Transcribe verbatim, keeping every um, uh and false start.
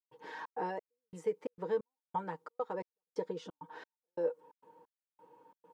euh, ils étaient vraiment en accord avec leurs dirigeants. Euh,